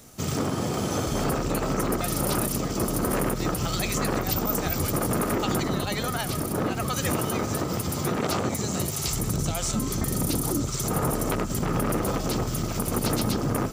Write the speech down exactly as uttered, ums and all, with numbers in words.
ভাল লাগিছে সেইকাৰণে মই শ্বেয়াৰ কৰিলোঁ ভাল লাগিলে লাগিলেও নাই এটা যদি ভাল লাগিছে ভাল লাগিছে চাই চাৰ্জ